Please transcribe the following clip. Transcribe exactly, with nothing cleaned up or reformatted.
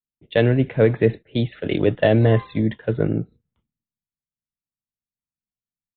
generally coexist peacefully with their Mercenaries cousins.